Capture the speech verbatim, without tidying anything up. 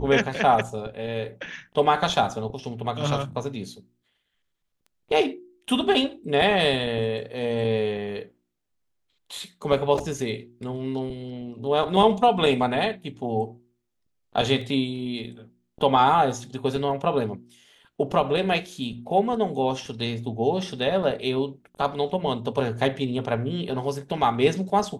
comer cachaça. É, tomar cachaça. Eu não costumo tomar cachaça por Aham. causa disso. E aí, tudo bem, né? É, como é que eu posso dizer? Não, não, não é, não é um problema, né? Tipo, a gente tomar esse tipo de coisa não é um problema. O problema é que, como eu não gosto de- do gosto dela, eu acabo não tomando. Então, por exemplo, caipirinha pra mim, eu não consigo tomar, mesmo com açúcar.